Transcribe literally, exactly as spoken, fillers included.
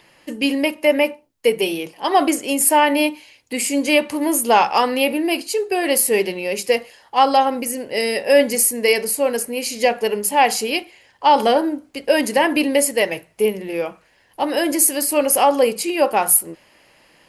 bilmek demek de değil. Ama biz insani düşünce yapımızla anlayabilmek için böyle söyleniyor. İşte Allah'ın bizim e, öncesinde ya da sonrasında yaşayacaklarımız her şeyi Allah'ın bi- önceden bilmesi demek deniliyor. Ama öncesi ve sonrası Allah için yok aslında.